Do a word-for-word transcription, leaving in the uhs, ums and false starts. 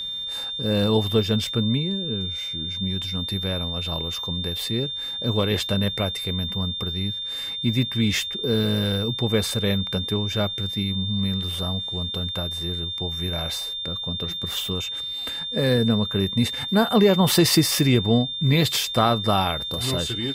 Uh, houve dois anos de pandemia, os, os miúdos não tiveram as aulas como deve ser, agora este ano é praticamente um ano perdido, e dito isto, uh, o povo é sereno, portanto eu já perdi uma ilusão que o António está a dizer, o povo virar-se para, contra os professores, uh, não acredito nisso. Não, aliás, não sei se isso seria bom neste estado da arte, ou não seja, seria,